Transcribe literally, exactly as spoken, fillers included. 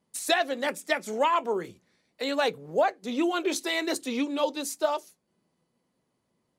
Seven, that's, that's robbery. And you're like, what? Do you understand this? Do you know this stuff?